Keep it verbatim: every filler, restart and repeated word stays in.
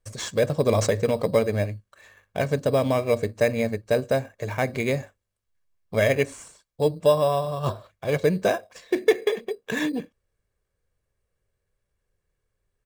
بس بقيت اخد العصايتين واكبر دماغي. عارف انت بقى، مرة في التانية في التالتة الحاج جه وعرف هوبا. عارف انت.